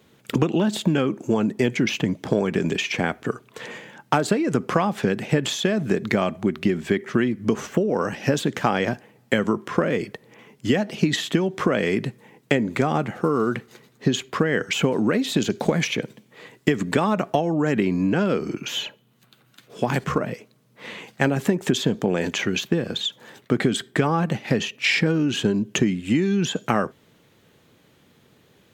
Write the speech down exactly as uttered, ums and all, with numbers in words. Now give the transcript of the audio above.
But let's note one interesting point in this chapter. Isaiah the prophet had said that God would give victory before Hezekiah ever prayed. Yet he still prayed, and God heard his prayer. So it raises a question. If God already knows, why pray? And I think the simple answer is this: because God has chosen to use our